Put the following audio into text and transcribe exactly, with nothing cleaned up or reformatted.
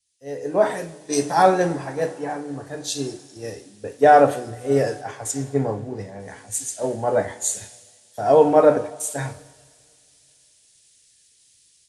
آآ الواحد بيتعلّم حاجات يعني ما كانش ي ب يعرف إن هي الأحاسيس دي موجودة، يعني أحاسيس أول مرّة يحسّها، فأول مرّة بتحسّها